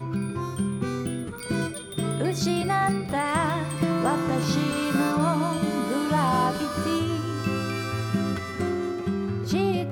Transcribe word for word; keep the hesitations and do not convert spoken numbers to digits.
失った私のグラビティ